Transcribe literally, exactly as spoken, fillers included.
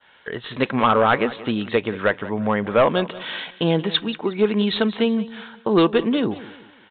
This is Nick Mataragis, the Executive Director of Memoriam Development, and this week we're giving you something a little bit new.